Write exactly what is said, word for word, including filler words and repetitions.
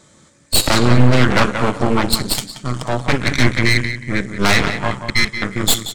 Some were dubbed performances, are often accompanied with live or paid produced